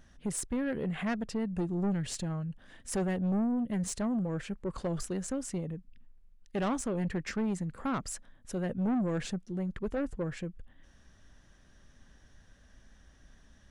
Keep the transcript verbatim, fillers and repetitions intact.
His spirit inhabited the lunar stone, so that moon and stone worship were closely associated. It also entered trees and crops, so that moon worship linked with earth worship.